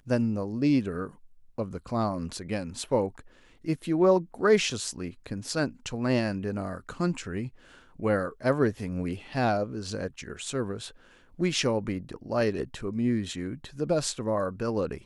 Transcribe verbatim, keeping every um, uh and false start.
Then the leader of the clowns again spoke. "If you will graciously consent to land in our country, where everything we have is at your service, we shall be delighted to amuse you to the best of our ability."